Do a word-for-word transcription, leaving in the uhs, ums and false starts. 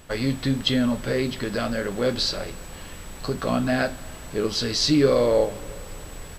our YouTube channel page, go down there to website, click on that. It'll say C O